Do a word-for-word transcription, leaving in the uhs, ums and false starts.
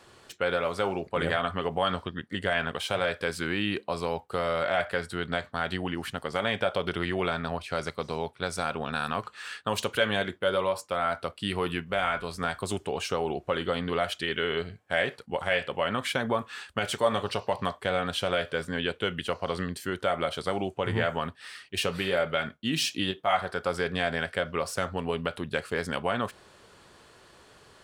Például az Európa Ligának, meg a Bajnokok Ligájának a selejtezői, azok elkezdődnek már júliusnak az elején, tehát addig jó lenne, hogyha ezek a dolgok lezárulnának. Na most a Premier League például azt találta ki, hogy beáldoznák az utolsó Európa Liga indulást érő helyt, helyet a bajnokságban, mert csak annak a csapatnak kellene selejtezni, hogy a többi csapat az mind főtáblás az Európa Ligában uh-huh. és a bé el-ben is, így pár hetet azért nyernének ebből a szempontból, hogy be tudják fejezni a bajnokságot.